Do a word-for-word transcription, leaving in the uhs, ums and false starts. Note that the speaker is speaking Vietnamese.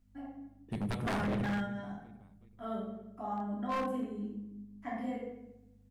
Thì cũng vất vả. Còn, uh, ừ, còn một đôi thì thật thiệt